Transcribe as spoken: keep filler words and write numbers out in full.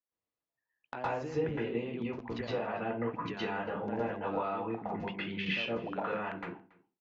aze mbere yo kubyara no kujyana umwana wawe kumupimisha ubwandu